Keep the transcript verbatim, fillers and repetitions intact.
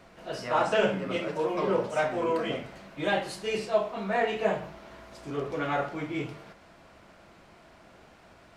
a starter in Purulilo, Prapururi, United States of America. Sedulurku nang ngarepku iki.